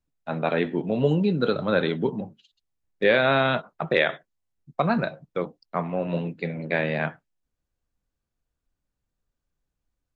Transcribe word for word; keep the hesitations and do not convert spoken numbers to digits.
antara ibumu, mungkin terutama dari ibumu. Ya, apa ya, pernah nggak tuh kamu mungkin kayak